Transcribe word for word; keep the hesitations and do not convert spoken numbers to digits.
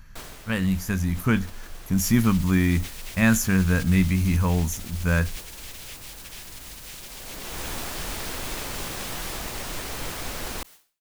Right, and he says you could conceivably answer that maybe he holds that